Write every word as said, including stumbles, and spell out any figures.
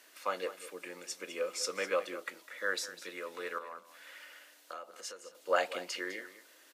find it before doing this video, so maybe I'll do a comparison video later on. Uh, but this has a black interior,